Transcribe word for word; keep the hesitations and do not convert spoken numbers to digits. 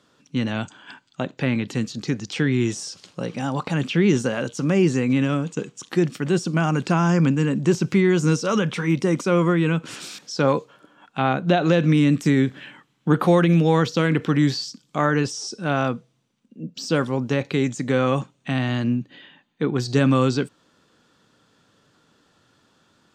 you know, like paying attention to the trees. Like, oh, what kind of tree is that? It's amazing, you know, it's it's good for this amount of time, and then it disappears and this other tree takes over, you know. So uh, that led me into recording more, starting to produce artists uh, several decades ago, and it was demos at